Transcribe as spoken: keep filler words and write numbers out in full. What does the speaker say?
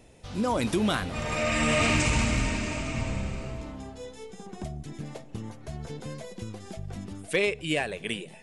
no en tu mano. Fe y alegría.